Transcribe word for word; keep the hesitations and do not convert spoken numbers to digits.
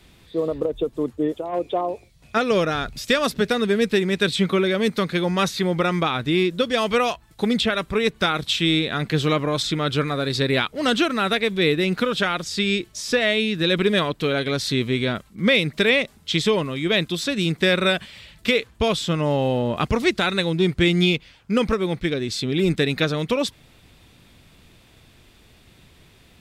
Un abbraccio a tutti, ciao ciao. Allora, stiamo aspettando ovviamente di metterci in collegamento anche con Massimo Brambati. Dobbiamo però cominciare a proiettarci anche sulla prossima giornata di Serie A. Una giornata che vede incrociarsi sei delle prime otto della classifica, mentre ci sono Juventus ed Inter che possono approfittarne con due impegni non proprio complicatissimi. L'Inter in casa contro lo Spezia,